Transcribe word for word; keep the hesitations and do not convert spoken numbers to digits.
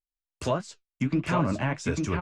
Plus, you can count on access to a